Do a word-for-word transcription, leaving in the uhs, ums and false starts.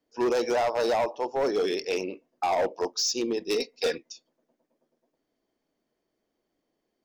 pluraj gravaj aŭtovojoj en aŭ proksime de Kent.